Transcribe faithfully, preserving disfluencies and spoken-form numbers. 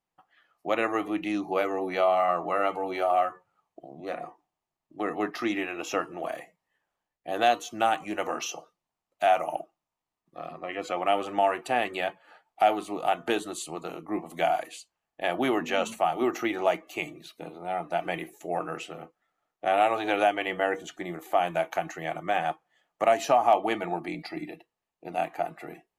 whatever we do, whoever we are, wherever we are, you know, we're, we're treated in a certain way. And that's not universal at all. Uh, like I said, when I was in Mauritania, I was on business with a group of guys, and we were just fine. We were treated like kings because there aren't that many foreigners. Uh, and I don't think there are that many Americans who can even find that country on a map. But I saw how women were being treated in that country.